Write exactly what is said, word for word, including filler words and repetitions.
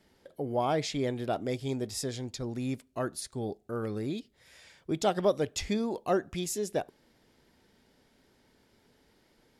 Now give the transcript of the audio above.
why she ended up making the decision to leave art school early. We talk about the two art pieces that